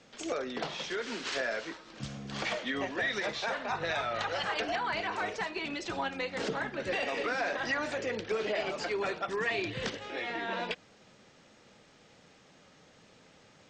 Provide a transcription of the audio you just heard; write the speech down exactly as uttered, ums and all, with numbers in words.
Well, you shouldn't have. You really shouldn't have. I know. I had a hard time getting Mister Wanamaker to part with it. I'll bet. Use it in good hands. You were great. Thank yeah. you.